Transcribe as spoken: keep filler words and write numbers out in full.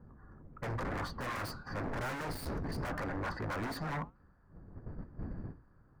Entre los temas centrales se destacan el nacionalismo,